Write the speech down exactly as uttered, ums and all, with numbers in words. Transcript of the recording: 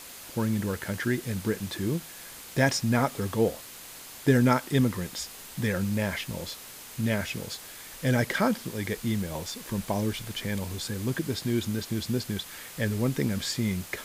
pouring into our country, and Britain too, that's not their goal. They're not immigrants. They are nationals. Nationals. And I constantly get emails from followers of the channel who say, look at this news and this news and this news. And the one thing I'm seeing